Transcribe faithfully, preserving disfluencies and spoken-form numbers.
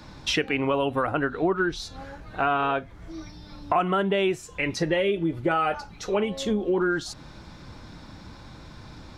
shipping well over one hundred orders uh, on Mondays, and today we've got twenty-two orders